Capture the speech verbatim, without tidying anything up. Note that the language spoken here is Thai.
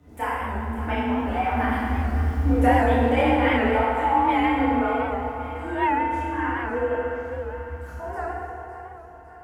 จะไม่หมดแล้วนะมึงจะมีเต้นนะหรือเราพ่อแม่มึงเราเพื่อนที่มาคือเขาจะ